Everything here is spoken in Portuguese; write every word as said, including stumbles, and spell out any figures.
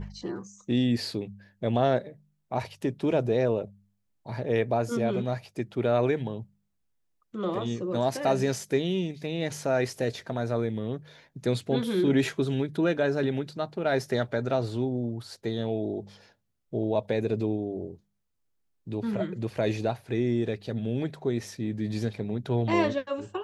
Martins. Isso. É uma a arquitetura dela a- é baseada na Uhum. arquitetura alemã. Tem, Nossa, então boto as fé. casinhas têm, têm essa estética mais alemã e tem uns pontos Uhum. turísticos muito legais ali, muito naturais. Tem a Pedra Azul, tem o, o, a Pedra do, do, fra, Uhum. do Frade da Freira, que é muito conhecido e dizem que é muito É, eu já ouvi romântico. falar